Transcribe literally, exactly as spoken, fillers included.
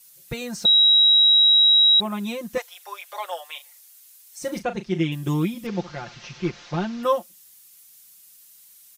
pensa non niente tipo i pronomi. Se vi state chiedendo i democratici che fanno,